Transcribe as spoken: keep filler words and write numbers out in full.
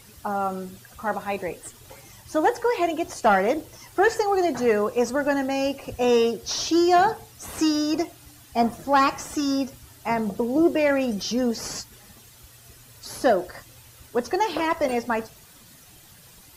um, carbohydrates. So let's go ahead and get started. First thing we're going to do is we're going to make a chia seed and flaxseed and blueberry juice soak. What's going to happen is my